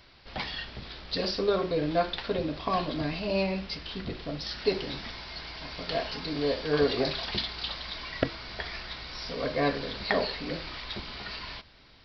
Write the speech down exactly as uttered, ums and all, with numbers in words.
Just a little bit, enough to put in the palm of my hand to keep it from sticking. I forgot to do that earlier, so I got a little help here.